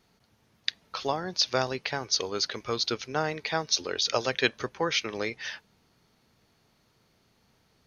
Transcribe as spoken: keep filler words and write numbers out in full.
Clarence Valley Council is composed of nine councillors elected proportionally